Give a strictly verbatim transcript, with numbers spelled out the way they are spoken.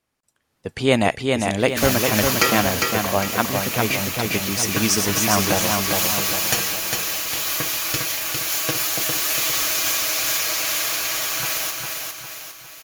The Pianet is an electromechanical piano requiring amplification to produce a usable sound level.